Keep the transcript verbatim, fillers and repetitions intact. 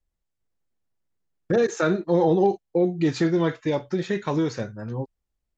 Ve sen o, onu o geçirdiğin vakitte yaptığın şey kalıyor senden. Yani o